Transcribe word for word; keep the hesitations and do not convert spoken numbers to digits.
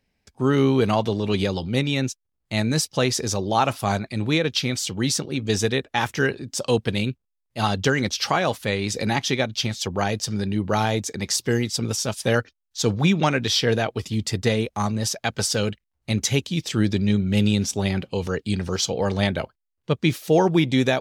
Gru and all the little yellow minions. And this place is a lot of fun. And we had a chance to recently visit it after its opening uh, during its trial phase and actually got a chance to ride some of the new rides and experience some of the stuff there. So we wanted to share that with you today on this episode and take you through the new Minions Land over at Universal Orlando. But before we do that,